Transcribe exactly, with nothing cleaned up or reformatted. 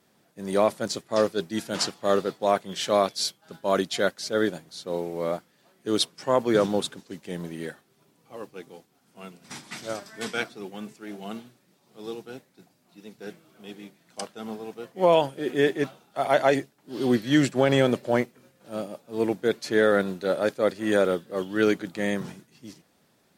in the offensive part of it, defensive part of it, blocking shots, the body checks, everything. So uh, it was probably our most complete game of the year. Power play goal, finally. Yeah. Going back to the one three one a little bit, did, do you think that maybe caught them a little bit? Well, it, it I, I we've used Winnie on the point uh, a little bit here, and uh, I thought he had a, a really good game. He